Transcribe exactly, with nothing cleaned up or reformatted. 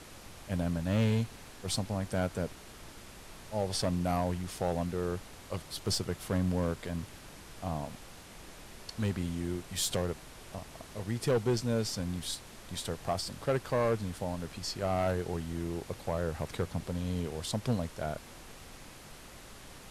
an M and A or something like that, that all of a sudden now you fall under a specific framework, and um, maybe you, you start a, a retail business and you you start processing credit cards and you fall under P C I, or you acquire a healthcare company or something like that.